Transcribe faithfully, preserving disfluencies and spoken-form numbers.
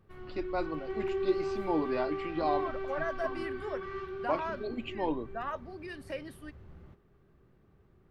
Etmez buna. üç diye isim mi olur ya? Üçüncü abi. Dur orada bir dur. Daha üç mü olur? Daha bugün seni su